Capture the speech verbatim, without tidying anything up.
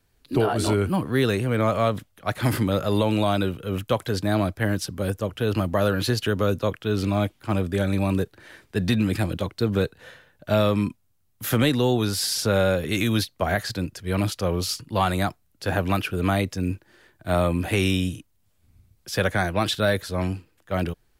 thought no, was not, a... not really. I mean, I, I've I come from a, a long line of, of doctors now. My parents are both doctors. My brother and sister are both doctors, and I'm kind of the only one that, that didn't become a doctor. But um, for me, law was uh, it, it was by accident. To be honest, I was lining up to have lunch with a mate, and um, he said, "I can't have lunch today because I'm going to